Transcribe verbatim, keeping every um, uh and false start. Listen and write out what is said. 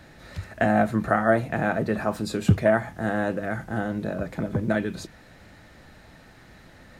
uh, from Priory. Uh, I did health and social care uh, there, and uh, kind of ignited us.